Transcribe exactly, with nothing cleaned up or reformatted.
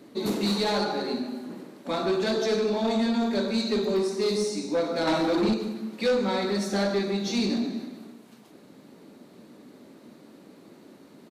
tutti gli alberi. Quando già germogliano, capite voi stessi, guardandoli, che ormai l'estate è vicina.